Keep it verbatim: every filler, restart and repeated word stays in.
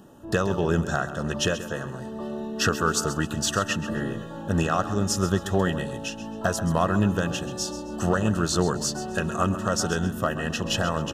Indelible impact on the Jett family, traverse the Reconstruction period and the opulence of the Victorian age, as modern inventions, grand resorts, and unprecedented financial challenges